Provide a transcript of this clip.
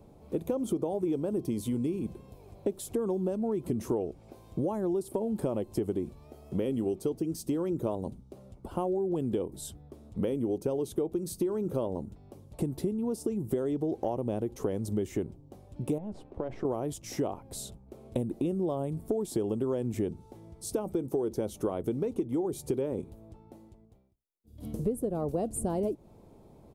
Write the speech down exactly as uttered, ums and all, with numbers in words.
It comes with all the amenities you need: external memory control, wireless phone connectivity, manual tilting steering column, power windows, manual telescoping steering column, continuously variable automatic transmission, gas pressurized shocks, and inline four-cylinder engine. Stop in for a test drive and make it yours today. Visit our website at